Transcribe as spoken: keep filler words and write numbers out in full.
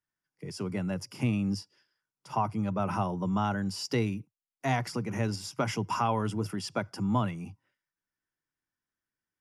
Okay, so again, that's Keynes talking about how the modern state acts like it has special powers with respect to money.